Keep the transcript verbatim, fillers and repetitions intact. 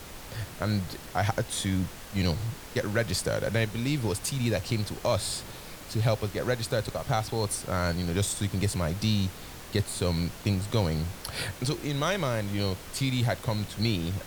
and I had to, you know, get registered. And I believe it was T D that came to us to help us get registered, took our passports, and, you know, just so you can get some I D, get some things going. And so in my mind, you know, T D had come to me